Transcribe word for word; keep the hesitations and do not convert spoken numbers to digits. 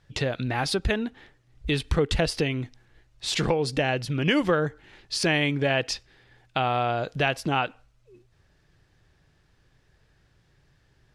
to Mazepin is protesting Stroll's dad's maneuver, saying that uh, that's not